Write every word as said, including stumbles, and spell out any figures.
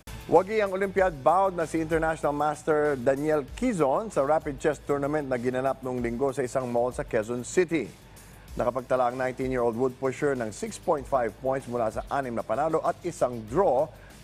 Wagi ang Olympiad bound na si International Master Daniel Quizon sa Rapid Chess Tournament na ginanap noong linggo sa isang mall sa Quezon City. Nakapagtala ang nineteen-year-old wood pusher ng six point five points mula sa anim na panalo at isang draw